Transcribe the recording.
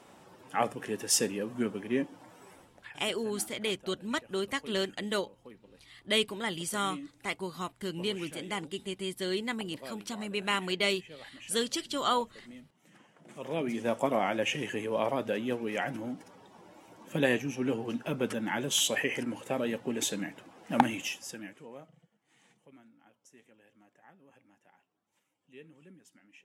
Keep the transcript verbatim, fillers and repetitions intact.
áo bukrieta seria gua bagria. e u sẽ để tuột mất đối tác lớn Ấn Độ. Đây cũng là lý do tại cuộc họp thường niên của Diễn đàn Kinh tế Thế giới năm hai không hai ba mới đây, giới chức châu Âu الراوي إذا قرأ على شيخه وأراد أن يروي عنه فلا يجوز له أبدا على الصحيح المختار أن يقول سمعته. ما هيك سمعته ومن عقسيك الله ما تعال وهل ما تعال لأنه لم يسمع من شيء.